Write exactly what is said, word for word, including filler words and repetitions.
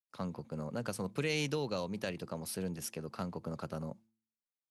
韓国の。なんかそのプレイ動画を見たりとかもするんですけど、韓国の方の。